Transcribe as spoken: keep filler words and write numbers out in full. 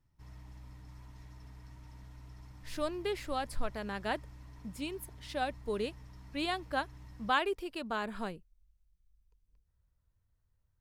সন্ধ্যে সোয়া ছটা নাগাদ জিন্স শার্ট পরে প্রিয়াঙ্কা বাড়ি থেকে বার হয়।